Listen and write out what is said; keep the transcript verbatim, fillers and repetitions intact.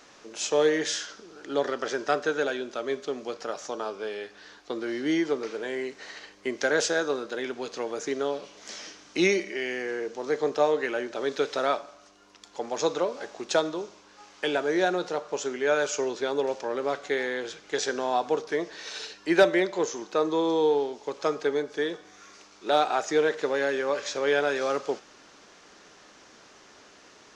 Sois los representantes del ayuntamiento en vuestras zonas de donde vivís, donde tenéis intereses, donde tenéis vuestros vecinos y eh, por descontado que el ayuntamiento estará con vosotros, escuchando, en la medida de nuestras posibilidades, solucionando los problemas que, que se nos aporten y también consultando constantemente las acciones que vaya a llevar, se vayan a llevar por